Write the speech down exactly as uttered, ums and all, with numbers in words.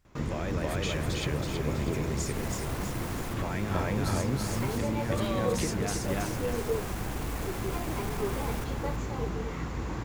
Buying a house. Buying a house. Yeah.